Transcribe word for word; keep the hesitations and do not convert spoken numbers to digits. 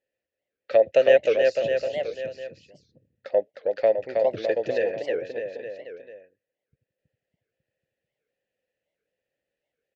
Kampta ne yapacağız? Kamp, kampın konsepti ne?